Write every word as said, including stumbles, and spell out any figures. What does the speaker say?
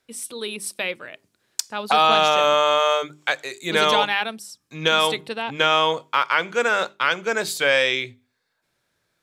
least favorite? That was a question. Um, I, you was know, it John Adams? No, stick to that. No, I, I'm gonna I'm gonna say